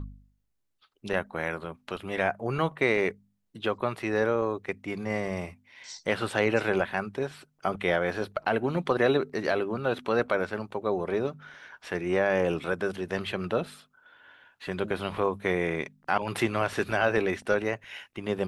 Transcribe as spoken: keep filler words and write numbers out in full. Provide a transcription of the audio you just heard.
De acuerdo. Pues mira, uno que yo considero que tiene esos aires relajantes, aunque a veces alguno podría, le- eh, alguno les puede parecer un poco aburrido, sería el Red Dead Redemption dos. Siento que es un juego que, aun si no haces nada de la historia, tiene